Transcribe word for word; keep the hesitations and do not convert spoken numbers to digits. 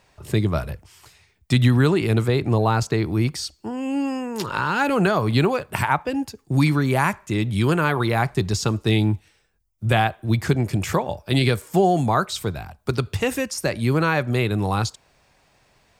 Think about it. Did you really innovate in the last eight weeks? Mm, I don't know. You know what happened? We reacted, you and I reacted to something that we couldn't control. And you get full marks for that. But the pivots that you and I have made in the last